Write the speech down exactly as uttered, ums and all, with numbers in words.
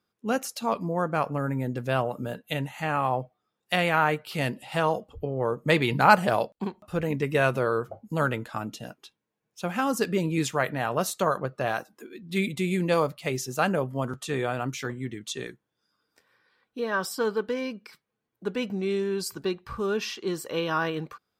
Let's talk more about learning and development and how A I can help or maybe not help putting together learning content. So how is it being used right now? Let's start with that. Do, do you know of cases? I know of one or two, and I'm sure you do too. Yeah, so the big the big news, the big push is A I in